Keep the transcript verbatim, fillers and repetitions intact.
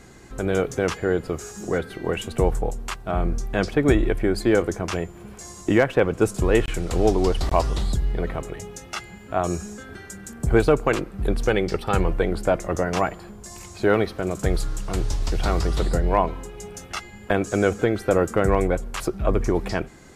And there, there are periods of where it's, where it's just awful. Um, and particularly if you're the C E O of the company, you actually have a distillation of all the worst problems in the company. Um, there's no point in spending your time on things that are going right. So you only spend on things on your time on things that are going wrong. And, and there are things that are going wrong that other people can't